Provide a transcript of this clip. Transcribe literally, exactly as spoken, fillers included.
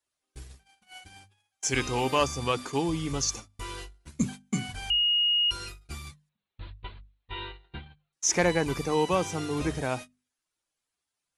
するとおばあさんはこう言いました。力が抜けたおばあさんの腕から、